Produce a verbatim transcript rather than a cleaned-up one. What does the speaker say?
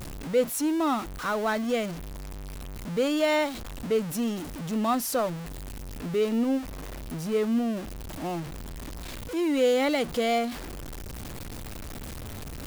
betimọ awaliẹ, beyẹ bedi jumọnson, benu diẹmu họ̀n. Iwie ẹlẹkẹ